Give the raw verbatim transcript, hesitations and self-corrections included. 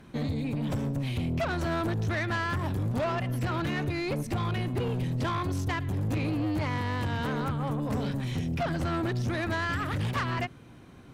Cause I'm a dreamer, what it's gonna be, it's gonna be, don't stop me now. Cause I'm a dreamer.